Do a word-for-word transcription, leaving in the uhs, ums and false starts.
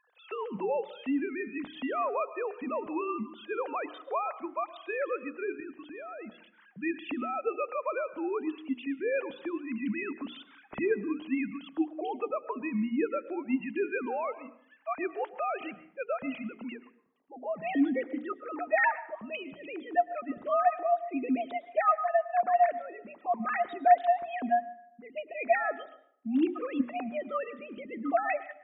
Especial até o final do ano serão mais quatro parcelas de trezentos reais destinadas a trabalhadores que tiveram seus rendimentos reduzidos por conta da pandemia da covid dezenove. A reportagem é da Regina Pinheiro. O governo decidiu prorrogar por meio de medida provisória o auxílio emergencial para trabalhadores informais de baixa renda, desempregados, microempreendedores individuais